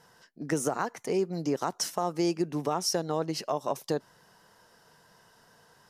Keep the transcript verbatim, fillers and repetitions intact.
gesagt, eben die Radfahrwege. Du warst ja neulich auch auf der